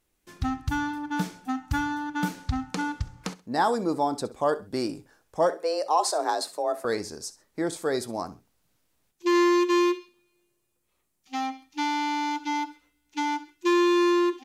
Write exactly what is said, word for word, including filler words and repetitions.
Now we move on to part B. Part B also has four phrases. Here's phrase one.